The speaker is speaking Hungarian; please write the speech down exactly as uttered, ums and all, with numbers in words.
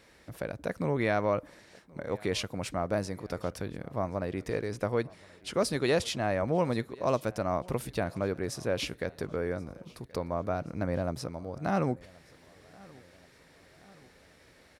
fejlett technológiával, oké, okay, és akkor most már a benzinkutakat, hogy van, van egy retail rész, de hogy csak azt mondjuk, hogy ezt csinálja a MOL, mondjuk alapvetően a profitjának a nagyobb rész az első kettőből jön, tudtommal, bár nem én elemzem a MOL-t nálunk.